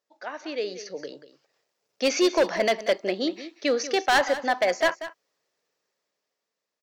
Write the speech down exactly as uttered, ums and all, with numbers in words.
काफी रईस हो गई। किसी को भनक तक नहीं कि उसके पास इतना पैसा